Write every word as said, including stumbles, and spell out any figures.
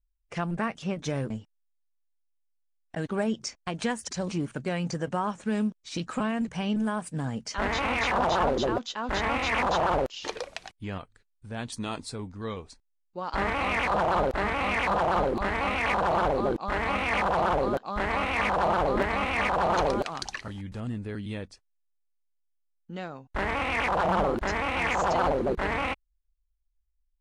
Come back here, Joey. Oh great, I just told you for going to the bathroom. She cried in pain last night. Ouch, ouch, ouch, ouch, ouch, ouch, ouch, ouch. Yuck, that's not so gross. Are you done in there yet? No. I'm not. I'm still...